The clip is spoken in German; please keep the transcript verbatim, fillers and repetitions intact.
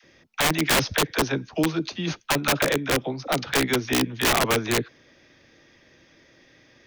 Einige Aspekte sind positiv, andere Änderungsanträge sehen wir aber sehr